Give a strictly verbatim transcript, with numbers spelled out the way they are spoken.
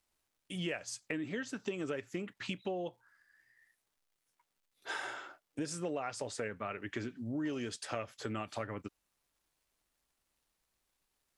Yes. And here's the thing is I think people, this is the last I'll say about it because it really is tough to not talk about this.